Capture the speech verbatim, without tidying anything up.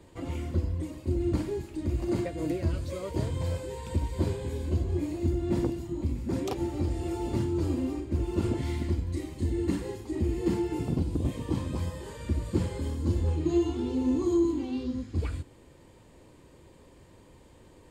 Ik heb nog niet aangesloten.